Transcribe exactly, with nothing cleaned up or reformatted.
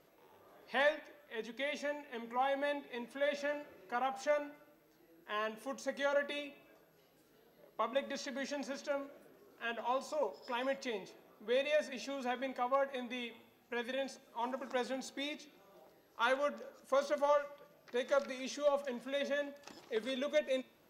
health, education, employment, inflation, corruption, and food security, public distribution system, and also climate change. Various issues have been covered in the President's, Honorable President's speech. I would first of all take up the issue of inflation. If we look at in